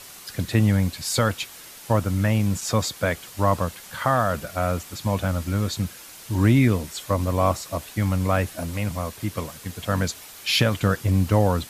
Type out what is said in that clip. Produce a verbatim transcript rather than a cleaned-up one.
It's continuing to search for the main suspect, Robert Card, as the small town of Lewiston reels from the loss of human life. And meanwhile, people, I think the term is, shelter indoors